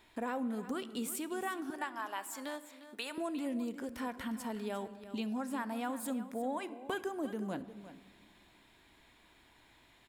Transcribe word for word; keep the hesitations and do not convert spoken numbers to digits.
रावनोबो एसेबो रां होनाङालासिनो बे मन्दिरनि गोथार थानसालियाव लिंहरजानायाव जों बयबो गोमोदोंमोन।